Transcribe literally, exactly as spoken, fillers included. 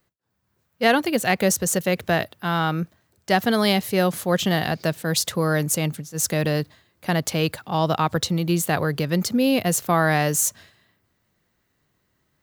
Yeah, I don't think it's Echo specific, but um, definitely I feel fortunate at the first tour in San Francisco to kind of take all the opportunities that were given to me as far as